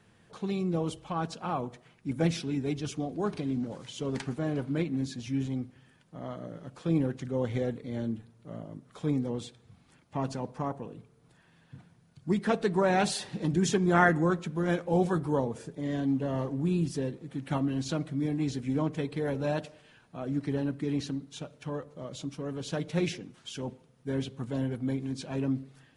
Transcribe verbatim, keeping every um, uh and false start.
clean those pots out, eventually they just won't work anymore. So the preventative maintenance is using uh, a cleaner to go ahead and um, clean those pots out properly. We cut the grass and do some yard work to prevent overgrowth and uh, weeds that could come in. In some communities, if you don't take care of that, uh, you could end up getting some, uh, some sort of a citation. So there's a preventative maintenance item